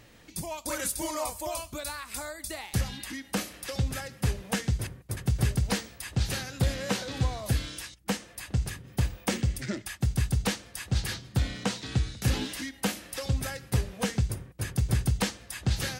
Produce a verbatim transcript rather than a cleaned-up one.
Park with a spoon or fork, but I heard that some people don't like the way, the way that little walk. Some people don't like the way that